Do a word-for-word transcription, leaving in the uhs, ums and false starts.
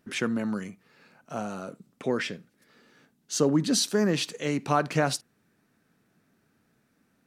scripture memory uh, portion. So we just finished a podcast